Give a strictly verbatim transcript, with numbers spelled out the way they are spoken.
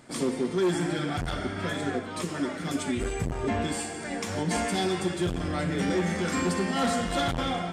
So, for ladies and gentlemen, I have the pleasure of touring the country with this most talented gentleman right here. Ladies and gentlemen, Mister Marshall Chapa.